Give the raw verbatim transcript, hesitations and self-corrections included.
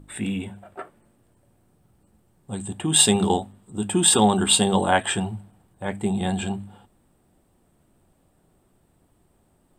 V, like the two single, the two-cylinder single action acting engine,